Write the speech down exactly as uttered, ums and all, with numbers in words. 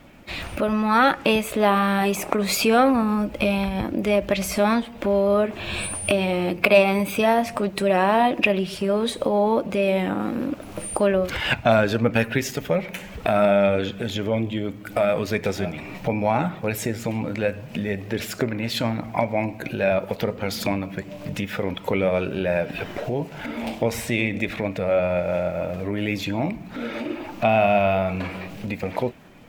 Pour moi, es la exclusión eh, de personas por eh, creencias culturales, religiosas o de um, color. Uh, je m'appelle Christopher. Uh, je vis uh, aux États-Unis. Pour moi, racisme, la, la discrimination avant l'autre personne avec différentes couleurs de peau, aussi différentes uh, religions, uh, différentes cultures.